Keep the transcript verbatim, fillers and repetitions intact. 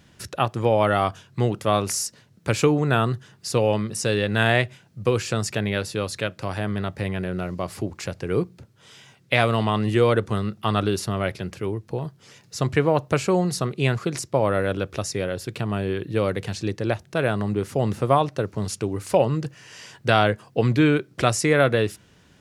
att vara motvallspersonen som säger nej, börsen ska ner så jag ska ta hem mina pengar nu när den bara fortsätter upp. Även om man gör det på en analys som man verkligen tror på. Som privatperson, som enskild sparare eller placerare så kan man ju göra det kanske lite lättare än om du är fondförvaltare på en stor fond. Där om du placerar dig